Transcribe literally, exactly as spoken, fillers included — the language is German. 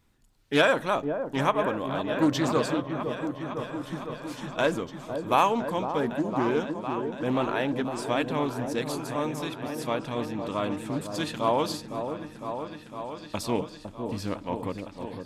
Ja, ja, klar. Ich habe aber nur eine. Gut, schieß los. Also, warum kommt bei Google, wenn man eingibt zweitausendsechsundzwanzig bis zweitausenddreiundfünfzig raus? Ach so, diese, oh Gott.